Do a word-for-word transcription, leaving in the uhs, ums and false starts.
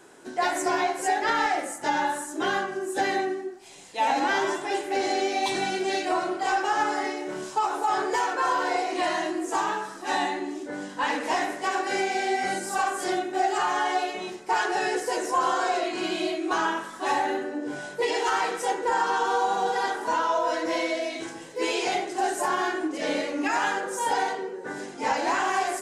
Das Weizener ist das Mannsen, ja, man spricht wenig und dabei, auch von der beiden Sachen. Ein kräftiger Witz vor Simpelei kann höchstens Freude machen. Die Reizen plaudern Frauen nicht, wie interessant im Ganzen. Ja, ja, es